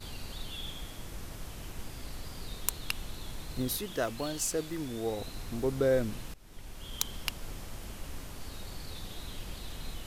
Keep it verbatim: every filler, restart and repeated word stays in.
Nsu da bɔnsa bi mu wɔ mbobaa mu.